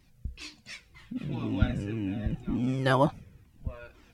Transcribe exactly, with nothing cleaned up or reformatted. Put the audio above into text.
What? What? Noah.